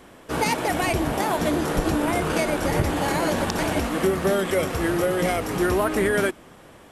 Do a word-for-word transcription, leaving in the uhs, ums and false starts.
Sat there by himself and he wanted to get it done, so I was excited. You're doing very good. You're very happy. You're lucky here that